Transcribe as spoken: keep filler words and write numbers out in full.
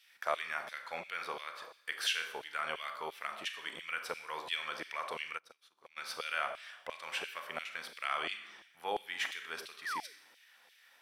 Kaliňáka kompenzovať ex-šéfovi daňovákov Františkovi Imrecemu rozdiel medzi platom Imrece v súkromnej sfére a platom šéfa finančnej správy vo výške dvesto tisíc